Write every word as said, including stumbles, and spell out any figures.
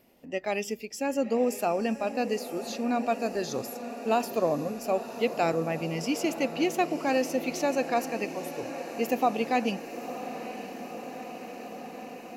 de care se fixează două saule în partea de sus și una în partea de jos. Plastronul, sau pieptarul mai bine zis, este piesa cu care se fixează casca de costum. Este fabricat din